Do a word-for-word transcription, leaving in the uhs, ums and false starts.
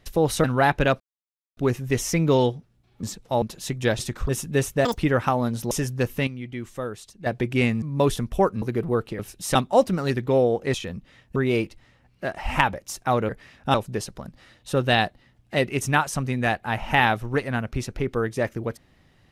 full circle and wrap it up with this single. I'll suggest to this, this that Peter Holland's. This is the thing you do first that begins most important. The good work here. Some ultimately the goal is to create uh, habits out of self-discipline, so that it, it's not something that I have written on a piece of paper exactly what.